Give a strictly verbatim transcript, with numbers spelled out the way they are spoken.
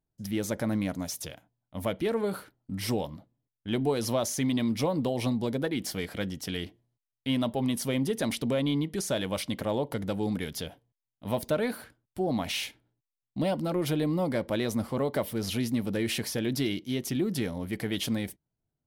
Две закономерности. Во-первых, Джон. Любой из вас с именем Джон должен благодарить своих родителей. И напомнить своим детям, чтобы они не писали ваш некролог, когда вы умрете. Во-вторых, помощь. Мы обнаружили много полезных уроков из жизни выдающихся людей, и эти люди, увековеченные в